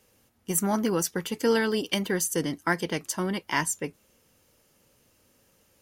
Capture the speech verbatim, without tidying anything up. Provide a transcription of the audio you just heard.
Gismondi was particularly interested in architectonic aspects.